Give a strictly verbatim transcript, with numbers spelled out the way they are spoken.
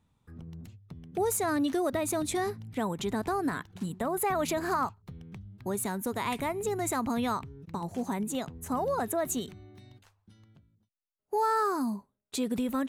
我想你给我戴项圈，让我知道到哪儿你都在我身后。我想做个爱干净的小朋友，保护环境从我做起。哇哦，这个地方